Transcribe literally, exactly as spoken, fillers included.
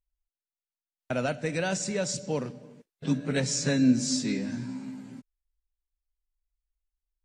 para darte gracias por tu presencia.